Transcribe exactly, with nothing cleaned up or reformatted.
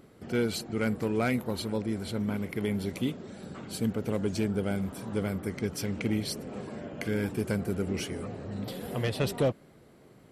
Durant tot l'any, qualsevol dia de setmana que vens aquí, sempre trobes gent davant, davant aquest Sant Crist que té tanta devoció. A més, és que